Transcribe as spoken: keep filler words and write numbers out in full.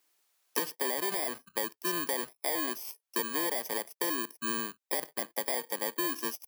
kes pole rumal, vaid kindel, aus, kel võõras oleks põld ning kartmata kaotada kuulsust,